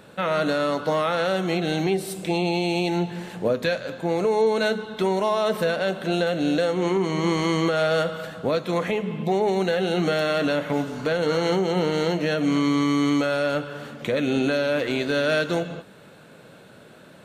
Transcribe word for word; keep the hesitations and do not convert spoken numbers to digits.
على طعام المسكين وتأكلون التراث أكلا لما وتحبون المال حبا جما كلا إذا دكت